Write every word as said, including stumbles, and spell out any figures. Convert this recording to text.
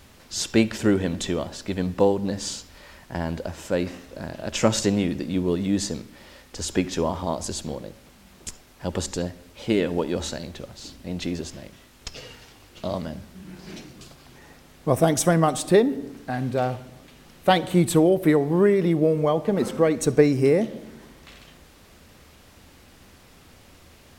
Speak through him to us. Give him boldness and a faith, uh, a trust in you that you will use him to speak to our hearts this morning. Help us to hear what you're saying to us. In Jesus' name. Amen. Well, thanks very much, Tim. And uh, thank you to all for your really warm welcome. It's great to be here.